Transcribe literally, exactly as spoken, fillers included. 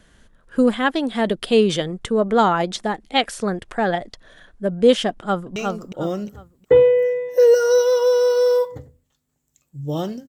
who, having had occasion to oblige that excellent prelate, the Bishop of... of, on of One